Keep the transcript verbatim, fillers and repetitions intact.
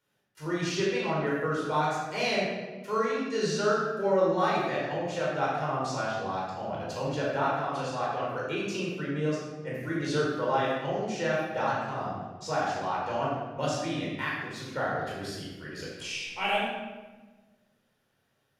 free shipping on your first box, and free dessert for life at homechef.com slash locked on. That's homechef.com slash locked on for eighteen free meals and free dessert for life. homechef.com slash locked on. Must be an active subscriber to receive free dessert. Shh. All right,